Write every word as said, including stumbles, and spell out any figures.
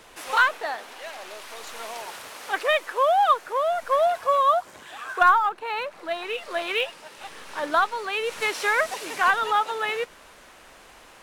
Spot then? Yeah, a little closer to home. Okay, cool, cool, cool, cool. Well, okay, lady, lady. I love a lady fisher. You gotta love a lady